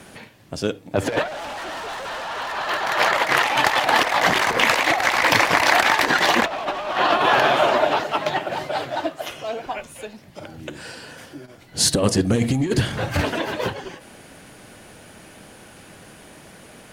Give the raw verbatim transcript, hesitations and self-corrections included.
That's it. That's it. Started making it.